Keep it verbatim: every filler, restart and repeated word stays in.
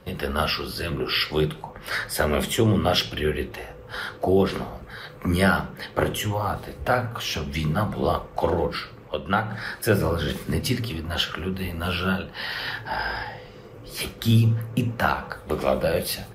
нашу землю швидко. Саме в цьому наш пріоритет. Кожного дня працювати так, щоб війна була коротша. Однак це залежить не тільки від наших людей, на жаль, які і так викладаються